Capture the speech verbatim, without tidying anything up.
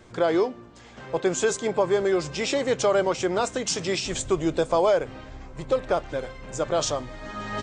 kraju? O tym wszystkim powiemy już dzisiaj wieczorem o osiemnastej trzydzieści w studiu T V R. Witold Kapner, zapraszam.